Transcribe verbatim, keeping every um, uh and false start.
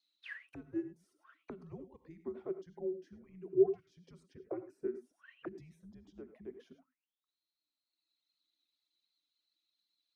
the lengths that local people had to go to in order to just to access a decent internet connection.